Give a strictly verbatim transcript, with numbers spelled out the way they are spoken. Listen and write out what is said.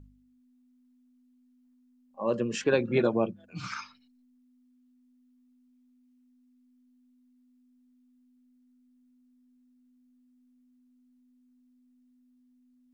اه دي مشكلة كبيرة برضه.